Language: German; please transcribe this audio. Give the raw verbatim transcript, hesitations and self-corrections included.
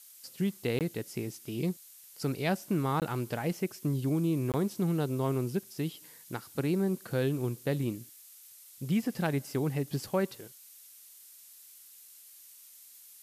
Street Day, der C S D, zum ersten Mal am dreißigsten Juni neunzehnhundertneunundsiebzig nach Bremen, Köln und Berlin. Diese Tradition hält bis heute.